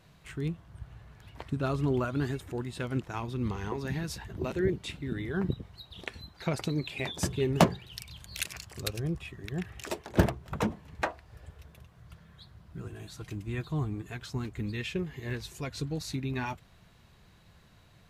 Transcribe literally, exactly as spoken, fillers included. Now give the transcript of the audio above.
tree. two thousand eleven, it has forty-seven thousand miles. It has leather interior, custom cat skin leather interior. Really nice looking vehicle in excellent condition. It has flexible seating op